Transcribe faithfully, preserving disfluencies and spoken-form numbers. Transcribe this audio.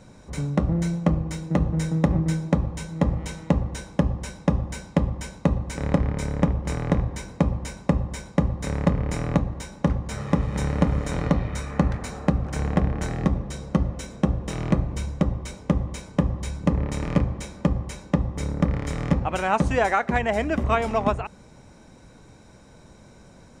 Aber dann hast du ja gar keine Hände frei, um noch was